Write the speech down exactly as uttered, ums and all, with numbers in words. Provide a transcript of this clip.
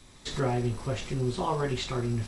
driving question was already starting to